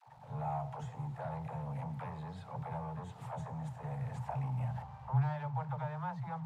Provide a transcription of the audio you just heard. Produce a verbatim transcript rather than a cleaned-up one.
La possibilitat de que empreses, operadores, facin este, esta línia. Un aeropuerto que además siga